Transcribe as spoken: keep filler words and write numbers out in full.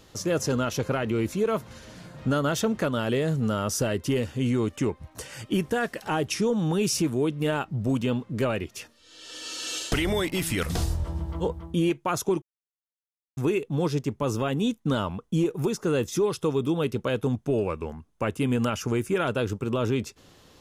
Трансляция наших радиоэфиров на нашем канале на сайте YouTube. Итак, о чем мы сегодня будем говорить? Прямой эфир. Ну, и поскольку вы можете позвонить нам и высказать все, что вы думаете по этому поводу, по теме нашего эфира, а также предложить